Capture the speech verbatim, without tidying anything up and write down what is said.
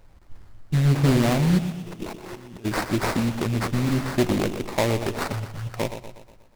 In Milan, he was received in his native city at the College of San Michael.